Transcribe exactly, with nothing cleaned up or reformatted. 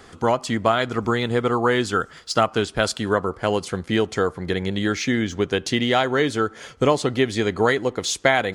Brought to you by the Debris Inhibitor Razor. Stop those pesky rubber pellets from field turf from getting into your shoes with the T D I Razor that also gives you the great look of spatting